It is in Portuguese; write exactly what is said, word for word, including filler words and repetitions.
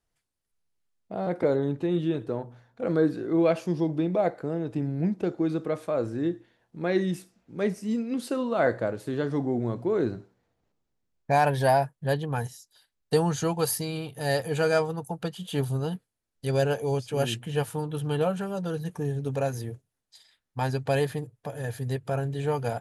Ah, cara, eu entendi então. Cara, mas eu acho um jogo bem bacana, tem muita coisa pra fazer, mas mas e no celular, cara? Você já jogou alguma coisa? Cara, já, já demais. Tem um jogo assim, é, eu jogava no competitivo, né? Eu era, eu, eu acho Sim. que já fui um dos melhores jogadores, inclusive, do Brasil. Mas eu parei, fin, pa- é, findei parando de jogar.